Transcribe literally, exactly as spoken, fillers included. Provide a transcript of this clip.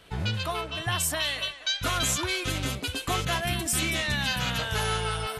con clase, con swing, con cadencia.